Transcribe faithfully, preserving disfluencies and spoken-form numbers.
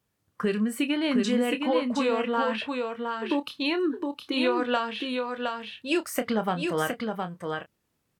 Kırmızı gelinciler korkuyorlar. korkuyorlar. Bu kim? Bu kim? diyorlar. diyorlar. Yüksek lavantalar. Yüksek lavantalar.